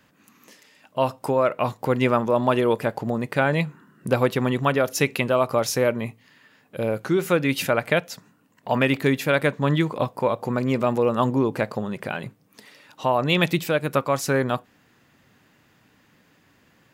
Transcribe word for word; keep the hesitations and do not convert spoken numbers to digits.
akkor, akkor nyilvánvalóan magyarul kell kommunikálni, de hogyha mondjuk magyar cégként el akarsz érni külföldi ügyfeleket, amerikai ügyfeleket mondjuk, akkor, akkor meg nyilvánvalóan angolul kell kommunikálni. Ha német ügyfeleket akarsz elérni,